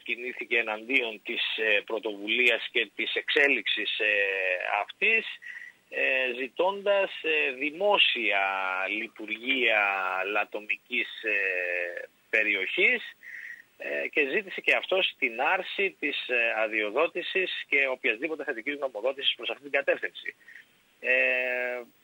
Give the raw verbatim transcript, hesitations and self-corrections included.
κινήθηκε εναντίον της πρωτοβουλίας και της εξέλιξης αυτής, ζητώντας δημόσια λειτουργία λατομικής περιοχής και ζήτησε και αυτός την άρση της αδειοδότησης και οποιασδήποτε θετικής νομοδότησης προς αυτή την κατεύθυνση. Ε,